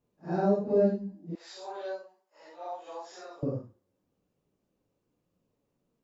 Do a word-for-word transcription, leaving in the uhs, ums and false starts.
Alban, Nick Swindle, and Long John Silver.